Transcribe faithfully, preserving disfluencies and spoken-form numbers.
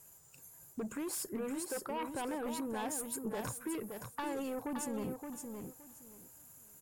De plus, le juste corps permet au gymnaste d'être plus aérodynamique.